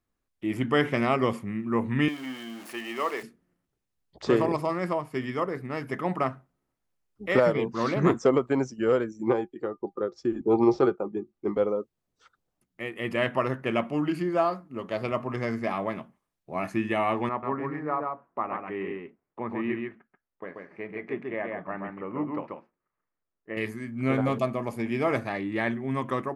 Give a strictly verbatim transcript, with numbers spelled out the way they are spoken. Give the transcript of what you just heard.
Y sí puedes generar los, los mil seguidores. Pero solo Sí, son esos seguidores, nadie te compra. Ese es claro. el problema. Solo tienes seguidores y nadie te va a comprar. Sí, no, no sale tan bien, en verdad. E- Entonces parece que la publicidad, lo que hace la publicidad es decir, ah, bueno, ahora sí ya hago una publicidad para que conseguir pues gente que quiera comprar mis productos. Es, no, no tanto los seguidores, hay uno que otro